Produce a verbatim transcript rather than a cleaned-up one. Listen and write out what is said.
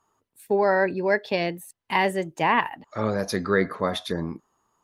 for your kids as a dad? Oh, that's a great question.